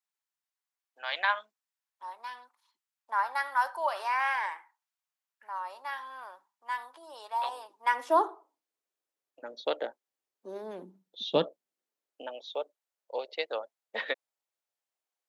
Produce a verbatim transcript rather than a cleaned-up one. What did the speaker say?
Nói năng. Nói năng. Nói năng nói cuội à. Nói năng. Năng cái gì đây? Không. Năng suất. Năng suất à? Ừ. Suất. Năng suất. Ôi chết rồi.